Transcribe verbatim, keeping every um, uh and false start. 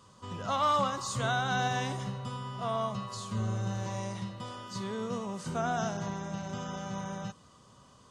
And oh, I try, oh, I try to find